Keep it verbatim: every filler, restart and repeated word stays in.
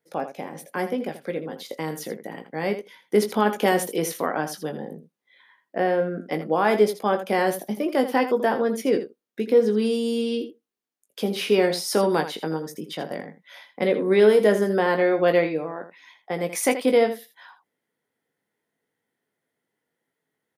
podcast? I think I've pretty much answered that, right? This podcast is for us women. Um, and why this podcast? I think I tackled that one too, because we can share so much amongst each other. And it really doesn't matter whether you're an executive